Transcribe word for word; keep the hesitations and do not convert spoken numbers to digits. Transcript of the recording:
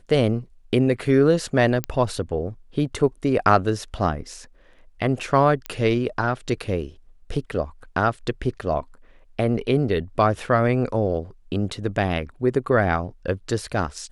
Then, in the coolest manner possible, he took the other's place, and tried key after key, picklock after picklock, and ended by throwing all into the bag with a growl of disgust.